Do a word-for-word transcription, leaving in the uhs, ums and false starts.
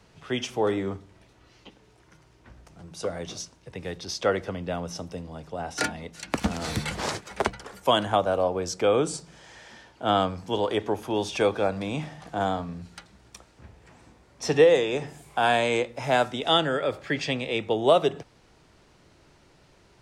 preach for you. I'm sorry, I just I think I just started coming down with something like last night. Um, fun how that always goes. Um, little April Fool's joke on me. Um, today, I have the honor of preaching a beloved